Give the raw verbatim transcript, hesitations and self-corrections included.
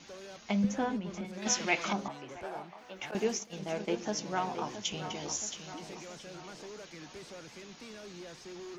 Enter maintenance record officer, introduced in the latest round of changes.